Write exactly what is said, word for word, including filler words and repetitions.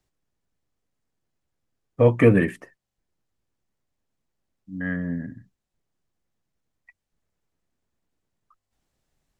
Tokyo Drift. Hmm.